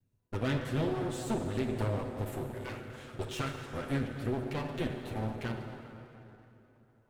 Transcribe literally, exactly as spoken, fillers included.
Det var en klar, solig dag på Fårö och Chuck var uttråkad, uttråkad.